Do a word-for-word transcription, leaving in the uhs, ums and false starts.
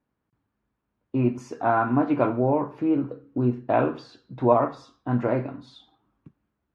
It's a magical world filled with elves, dwarves, and dragons.